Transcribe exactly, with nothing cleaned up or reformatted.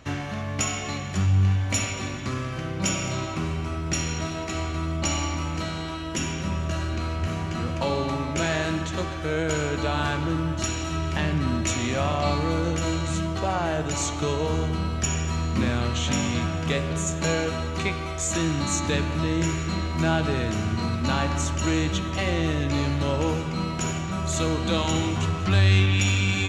Her diamonds and tiaras by the score. Now she gets her kicks in Stepney, not in Knightsbridge anymore. So don't play